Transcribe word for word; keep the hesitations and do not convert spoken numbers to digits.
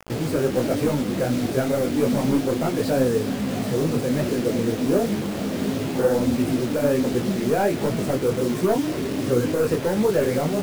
beneficios de exportación que han, que han revertido son muy importantes ya desde el segundo semestre del dos mil veintidós, con dificultades de competitividad y costos altos de producción, y sobre todo ese combo le agregamos